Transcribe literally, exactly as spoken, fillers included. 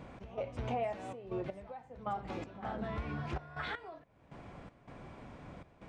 hit K F C with an aggressive marketing plan. Hang on.